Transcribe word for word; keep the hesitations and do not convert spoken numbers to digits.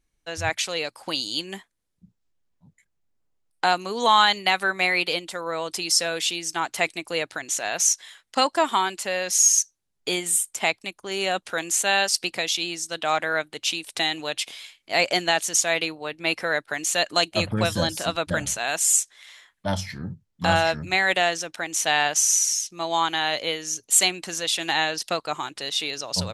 is actually a queen. Uh, Mulan never married into royalty, so she's not technically a princess. Pocahontas is technically a princess because she's the daughter of the chieftain, which uh, in that society would make her a princess, like the A equivalent princess. of a Yeah, princess. that's true. That's Uh, true. Merida is a princess. Moana is same position as Pocahontas. She is also a